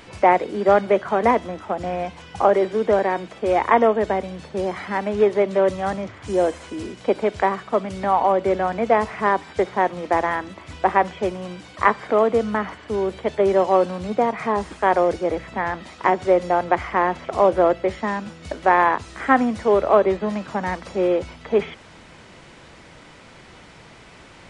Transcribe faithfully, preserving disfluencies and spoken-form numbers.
در ایران وکالت میکنه. آرزو دارم که علاوه بر این که همه زندانیان سیاسی که طبق احکام ناعادلانه در حبس به سر میبرند و همچنین افراد محصور که غیرقانونی در حبس قرار گرفتن از زندان و حصر آزاد بشن و همینطور آرزو میکنم که کشور